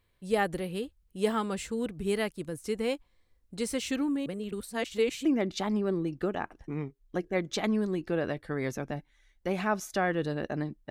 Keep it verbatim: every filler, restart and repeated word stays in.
याद रहे, यहाँ मशहूर भेरा की मस्जिद है जिसे शुरू में many do such thing they're genuinely good at. Mm. Like they're genuinely good at their careers, or they they have started a, an